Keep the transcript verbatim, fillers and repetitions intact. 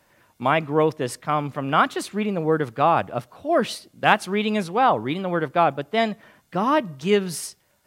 My growth has come from not just reading the Word of God. Of course, that's reading as well, reading the Word of God. But then God gives